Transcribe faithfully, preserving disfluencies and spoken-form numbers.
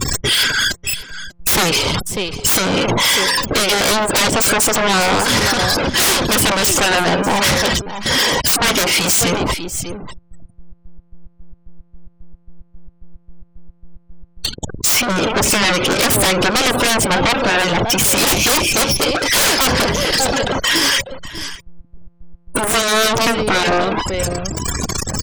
Sí, sí, sí. sí. Eh, esas cosas no, no se nos pueden ver. Es muy difícil. Muy difícil. Sí, o sea, que hasta que no lo puedas matar para el lápiz. No, pero, pero